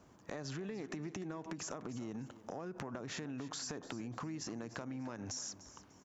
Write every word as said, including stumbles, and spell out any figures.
As drilling activity now picks up again, oil production looks set to increase in the coming months.